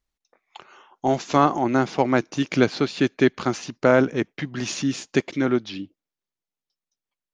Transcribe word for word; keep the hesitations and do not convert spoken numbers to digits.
Enfin, en informatique, la société principale est Publicis Technologies.